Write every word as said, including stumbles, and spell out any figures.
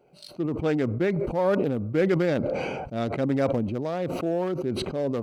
So they're playing a big part in a big event uh, coming up on July fourth. It's called the